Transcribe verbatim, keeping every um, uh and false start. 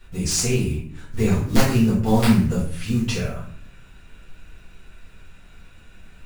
They say they are looking upon the future.